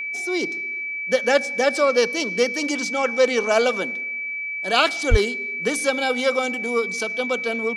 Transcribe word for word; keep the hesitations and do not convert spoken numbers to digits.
Sweet. That, that's, that's how they think. They think it is not very relevant. And actually, this seminar we are going to do on September tenth will